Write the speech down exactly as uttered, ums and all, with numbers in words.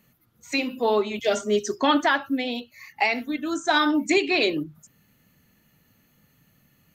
simple. You just need to contact me and we do some digging.